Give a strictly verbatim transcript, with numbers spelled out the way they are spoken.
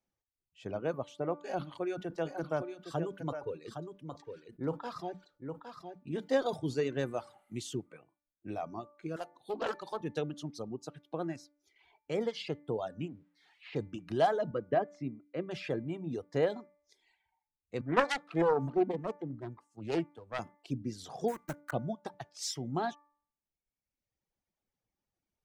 של הרווח שאתה לוקח יכול להיות יותר קטן. חנות מכולת, חנות מכולת, לוקחת, לוקחת יותר אחוזי רווח מסופר. למה? כי חוג הלקוחות יותר מצומצם, הוא צריך להתפרנס. אלה שטוענים שבגלל הבד"צים הם משלמים יותר, הם לא רק לא אומרים באמת, הם גם כפויי טובה, כי בזכות הכמות העצומה